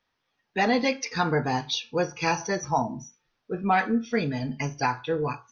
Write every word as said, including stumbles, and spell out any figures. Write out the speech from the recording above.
Benedict Cumberbatch was cast as Holmes, with Martin Freeman as Doctor Watson.